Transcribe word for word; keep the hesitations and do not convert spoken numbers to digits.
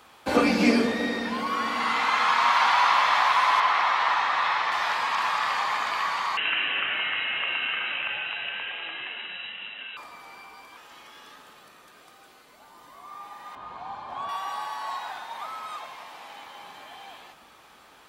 For you.